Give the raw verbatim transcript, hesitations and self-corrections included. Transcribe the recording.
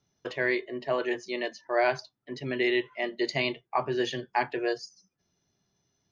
Military intelligence units harassed, intimidated and detained opposition activists.